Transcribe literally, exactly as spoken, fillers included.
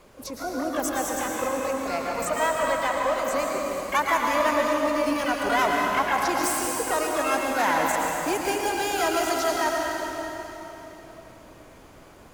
Tipo, muitas peças de pronta entrega. Você vai aproveitar, por exemplo, a cadeira Medina Mineirinha Natural a partir de cinco reais e quarenta e nove centavos. E tem também a mesa de jantar